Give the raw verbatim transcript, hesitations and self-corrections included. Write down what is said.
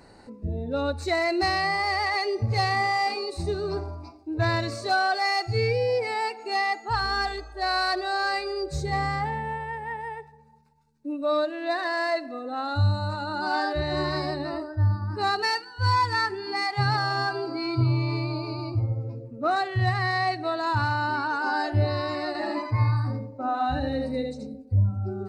Velocemente in su verso le vie che portano in cielo, vorrei volare, vorrei volare come volano le rondini, vorrei volare, paese città.